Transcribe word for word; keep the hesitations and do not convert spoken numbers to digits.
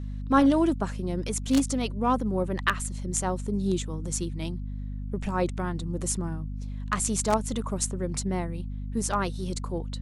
"My Lord of Buckingham is pleased to make rather more of an ass of himself than usual this evening," replied Brandon with a smile, as he started across the room to Mary, whose eye he had caught.